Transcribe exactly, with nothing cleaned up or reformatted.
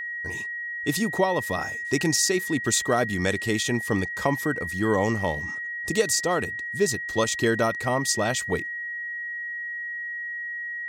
If you qualify, they can safely prescribe you medication from the comfort of your own home. To get started, visit plushcare.com slash weight.